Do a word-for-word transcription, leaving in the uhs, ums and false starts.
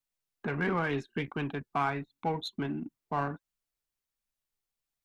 The river is frequented by sportsmen for